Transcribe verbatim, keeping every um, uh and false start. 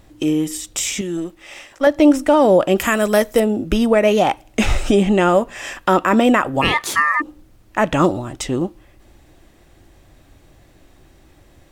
is to let things go and kind of let them be where they at. You know, um, I may not want to. I don't want to.